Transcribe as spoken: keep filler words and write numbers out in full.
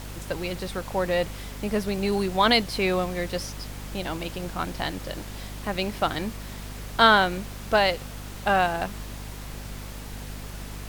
that we had just recorded because we knew we wanted to, and we were just, you know, making content and having fun. Um, but uh,